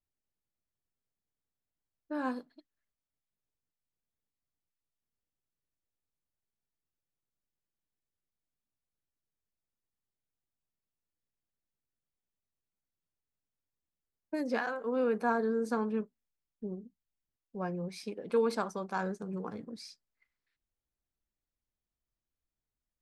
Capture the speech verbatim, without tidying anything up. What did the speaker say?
对啊，真的假的？我以为大家就是上去嗯玩游戏的，就我小时候大家就上去玩游戏。